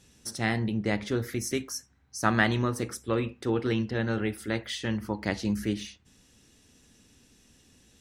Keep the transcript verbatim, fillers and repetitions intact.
Understanding the actual physics, some animals exploit total internal reflection for catching fish.